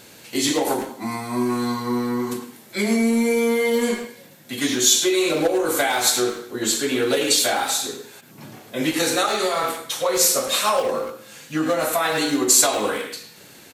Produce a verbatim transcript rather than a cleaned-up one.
is you go from mm, mm, because you're spinning the motor faster or you're spinning your legs faster. And because now you have twice the power, you're going to find that you accelerate.